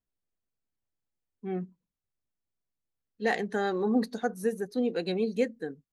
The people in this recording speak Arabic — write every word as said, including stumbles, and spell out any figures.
مم. لا انت ممكن تحط زيت زيتون يبقى جميل جدا.